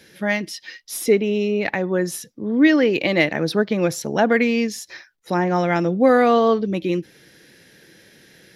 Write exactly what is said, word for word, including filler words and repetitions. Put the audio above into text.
different city. I was really in it. I was working with celebrities, flying all around the world, making